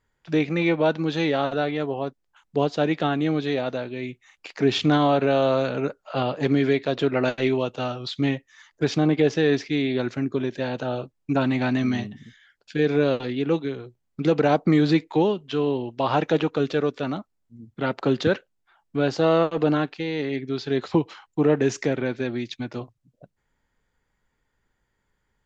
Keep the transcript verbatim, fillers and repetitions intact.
तो देखने के बाद मुझे याद आ गया, बहुत बहुत सारी कहानियां मुझे याद आ गई कि कृष्णा और एमिवे का जो लड़ाई हुआ था उसमें कृष्णा ने कैसे इसकी गर्लफ्रेंड को लेते आया था गाने गाने में। हम्म। फिर अ, ये लोग अ, मतलब रैप म्यूजिक को जो बाहर का जो कल्चर होता है ना, रैप कल्चर वैसा बना के एक दूसरे को पूरा डिस कर रहे थे बीच में तो।